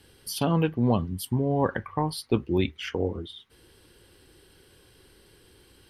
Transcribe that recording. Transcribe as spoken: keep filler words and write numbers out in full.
sounded once more across the bleak shores.